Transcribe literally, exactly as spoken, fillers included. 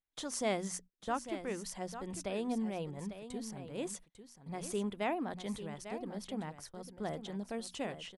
Rachel says Doctor Bruce has been staying in Raymond for two Sundays and has seemed very much interested in Mister Maxwell's pledge in the First Church.